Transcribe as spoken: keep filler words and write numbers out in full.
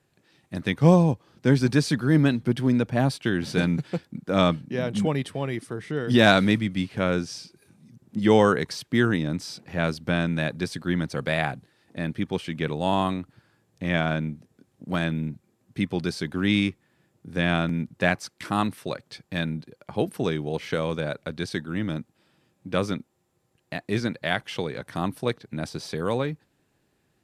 and think, oh, there's a disagreement between the pastors. And uh, yeah, in twenty twenty for sure. Yeah, maybe because your experience has been that disagreements are bad and people should get along. And when people disagree, then that's conflict. And hopefully we'll show that a disagreement doesn't isn't actually a conflict necessarily.